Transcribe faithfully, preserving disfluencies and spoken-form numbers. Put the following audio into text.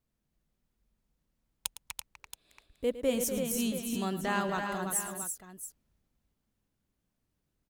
Pepe suji mandar wakansi.